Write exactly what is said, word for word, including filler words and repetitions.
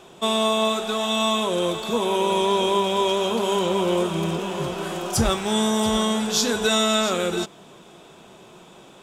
تموم شدر